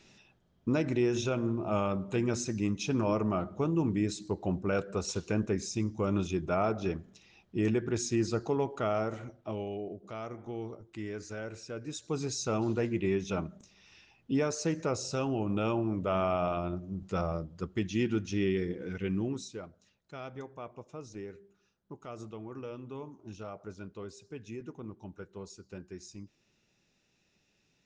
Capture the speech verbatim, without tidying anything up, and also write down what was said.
Na igreja, uh, tem a seguinte norma: quando um bispo completa setenta e cinco anos de idade, ele precisa colocar o, o cargo que exerce à disposição da igreja. E a aceitação ou não da, da, do pedido de renúncia cabe ao Papa fazer. No caso de Dom Orlando, já apresentou esse pedido quando completou setenta e cinco